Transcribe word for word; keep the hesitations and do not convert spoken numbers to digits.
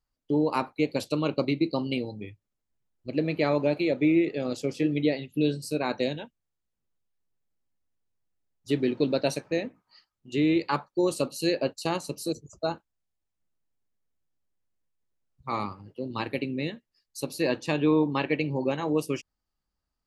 तो आपके कस्टमर कभी भी कम नहीं होंगे। मतलब में क्या होगा कि अभी सोशल मीडिया इन्फ्लुएंसर आते हैं ना। जी बिल्कुल बता सकते हैं। जी आपको सबसे अच्छा सबसे सस्ता। हाँ जो मार्केटिंग में सबसे अच्छा जो मार्केटिंग होगा ना वो सोशल